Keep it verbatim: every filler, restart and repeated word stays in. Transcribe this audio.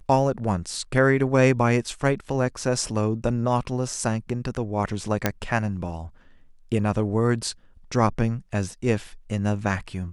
All at once, carried away by its frightful excess load, the Nautilus sank into the waters like a cannonball. In other words, dropping as if in a vacuum.